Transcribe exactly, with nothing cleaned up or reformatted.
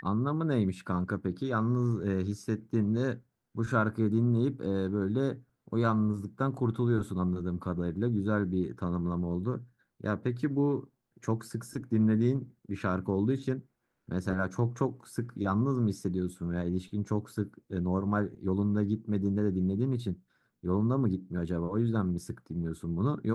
Anlamı neymiş kanka peki? Yalnız e, hissettiğinde bu şarkıyı dinleyip e, böyle o yalnızlıktan kurtuluyorsun anladığım kadarıyla. Güzel bir tanımlama oldu. Ya peki bu çok sık sık dinlediğin bir şarkı olduğu için mesela çok çok sık yalnız mı hissediyorsun veya ilişkin çok sık e, normal yolunda gitmediğinde de dinlediğin için yolunda mı gitmiyor acaba? O yüzden mi sık dinliyorsun bunu?